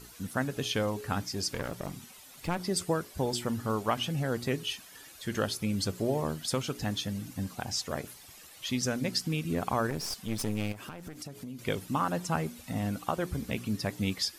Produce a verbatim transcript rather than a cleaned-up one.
and friend of the show, Katya Zvereva. Katya's work pulls from her Russian heritage to address themes of war, social tension, and class strife. She's a mixed media artist using a hybrid technique of monotype and other printmaking techniques